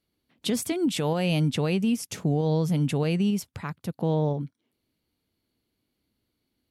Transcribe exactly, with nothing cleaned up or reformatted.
just enjoy, enjoy these tools, enjoy these practical